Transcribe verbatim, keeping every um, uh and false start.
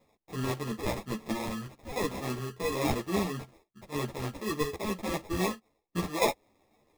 and make an adjustment on power charger for a lot of gamers in twenty twenty-two, but twenty twenty-three is rough.